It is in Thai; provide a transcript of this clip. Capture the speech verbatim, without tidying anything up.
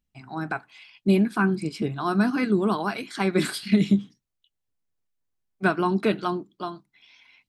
ออยแบบเน้นฟังเฉยๆแล้วออยไม่ค่อยรู้หรอกว่าเอ๊ะใครเป็นใครแบบลองเกริดลองลอง